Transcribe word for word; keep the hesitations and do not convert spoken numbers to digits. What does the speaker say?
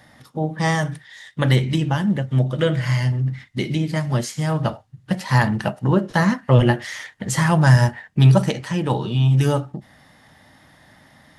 khô khan, mà để đi bán được một cái đơn hàng, để đi ra ngoài sale gặp khách hàng, gặp đối tác, rồi là sao mà mình có thể thay đổi được.